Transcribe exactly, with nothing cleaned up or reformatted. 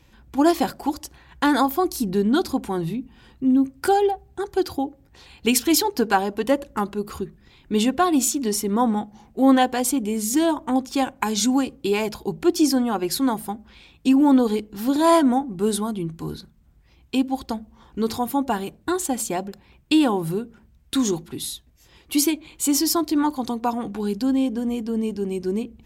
Pour la faire courte, un enfant qui, de notre point de vue, nous colle un peu trop. L'expression te paraît peut-être un peu crue, mais je parle ici de ces moments où on a passé des heures entières à jouer et à être aux petits oignons avec son enfant et où on aurait vraiment besoin d'une pause. Et pourtant, notre enfant paraît insatiable et en veut toujours plus. Tu sais, c'est ce sentiment qu'en tant que parent, on pourrait donner, donner, donner, donner, donner,